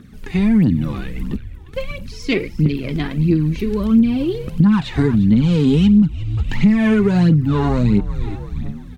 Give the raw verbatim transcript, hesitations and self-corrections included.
Paranoid? That's certainly an unusual name. Not her name. Paranoid.